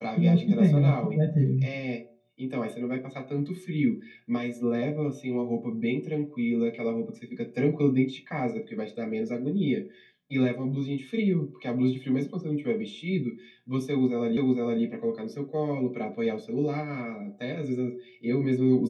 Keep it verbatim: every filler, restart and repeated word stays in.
Pra Pior viagem que tem, aqui internacional. vai ter. É, então, aí você não vai passar tanto frio, mas leva, assim, uma roupa bem tranquila, aquela roupa que você fica tranquilo dentro de casa, porque vai te dar menos agonia. E leva uma blusinha de frio, porque a blusa de frio, mesmo quando você não tiver vestido, você usa ela ali, usa ela ali para colocar no seu colo, pra apoiar o celular, até às vezes eu mesmo